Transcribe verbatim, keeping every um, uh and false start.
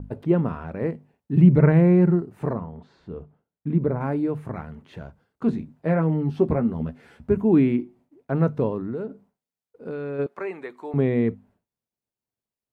a chiamare Libraire France, libraio Francia. Così, era un soprannome. Per cui Anatole eh, prende come